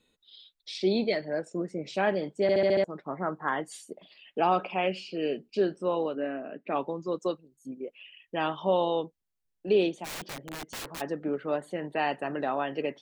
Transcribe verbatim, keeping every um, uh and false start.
十一点才能苏醒，十二点接从床上爬起，然后开始制作我的找工作作品集，然后列一下一整天的计划。就比如说现在咱们聊完这个题